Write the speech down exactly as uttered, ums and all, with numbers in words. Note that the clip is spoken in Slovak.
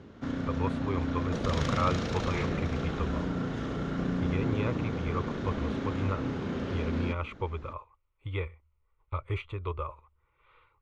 a vo svojom dome sa ho kráľ potajomky vypytoval. Je nejaký výrok od Hospodina? Jeremiáš povedal: Je. A ešte dodal: